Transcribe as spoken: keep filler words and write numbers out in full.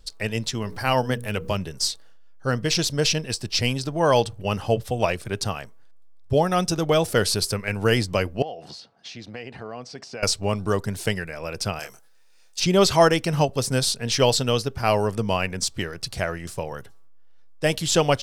and into empowerment and abundance. Her ambitious mission is to change the world one hopeful life at a time. Born onto the welfare system and raised by wolves, she's made her own success one broken fingernail at a time. She knows heartache and hopelessness, and she also knows the power of the mind and spirit to carry you forward. Thank you so much